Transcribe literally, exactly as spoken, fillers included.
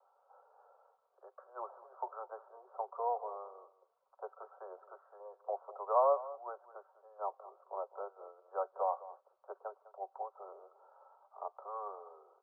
Et puis aussi, il faut que je définisse encore euh, qu'est-ce que je fais. Est-ce que je suis uniquement photographe ou est-ce que je suis un peu ce qu'on appelle euh, directeur artistique, quelqu'un qui propose euh, un peu euh,